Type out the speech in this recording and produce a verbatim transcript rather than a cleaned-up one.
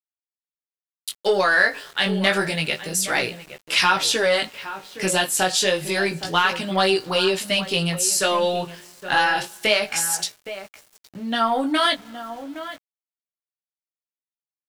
Or I'm never going to get this right. Capture it, because that's such a very black and white way of thinking. It's so uh, fixed. No, not, no, not.